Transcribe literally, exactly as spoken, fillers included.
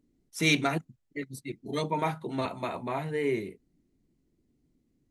Sí, más, sí, ropa más, con- más, más, más de,